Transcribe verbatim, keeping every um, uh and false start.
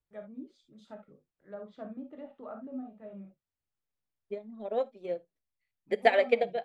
عجبنيش مش هاكله لو شميت ريحته قبل ما يتعمل. يا نهار ابيض، ده انت على كده بقى.